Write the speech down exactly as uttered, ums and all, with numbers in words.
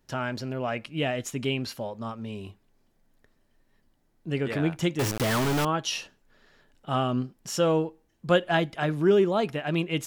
times, and they're like, yeah, it's the game's fault, not me. They go, yeah. Can we take this down a notch? Um, so, but I, I really like that. I mean, it's,